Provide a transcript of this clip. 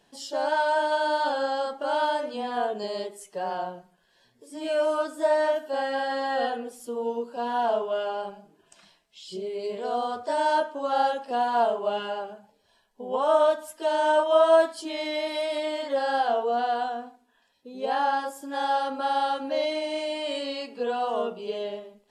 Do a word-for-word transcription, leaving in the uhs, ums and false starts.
Szapanianecka z Józefem słuchała, sierota płakała, łocka ocierała, jasna mamy grobie.